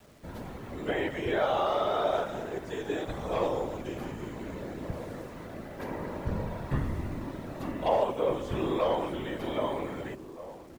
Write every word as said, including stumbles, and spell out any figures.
Maybe I didn't hold you all those lonely, lonely